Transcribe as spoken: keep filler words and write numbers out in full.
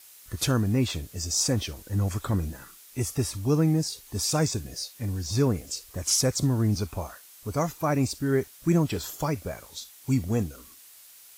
Determination is essential in overcoming them. It's this willingness, decisiveness, and resilience that sets Marines apart. With our fighting spirit, we don't just fight battles, we win them.